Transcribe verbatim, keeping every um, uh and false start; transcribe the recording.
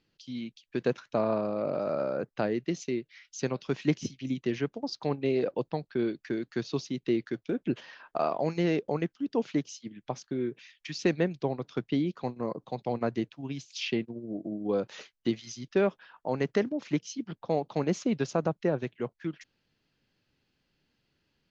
qui, qui peut-être t'a, t'a aidé, c'est, c'est notre flexibilité. Je pense qu'on est, autant que, que, que société, que peuple, euh, on est, on est plutôt flexible parce que, tu sais, même dans notre pays, quand, quand on a des touristes chez nous ou euh, des visiteurs, on est tellement flexible qu'on, qu'on essaye de s'adapter avec leur culture.